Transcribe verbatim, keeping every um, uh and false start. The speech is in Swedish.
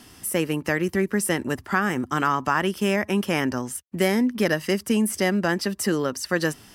saving thirty-three percent with Prime on all body care and candles. Then get a fifteen stem bunch of tulips for just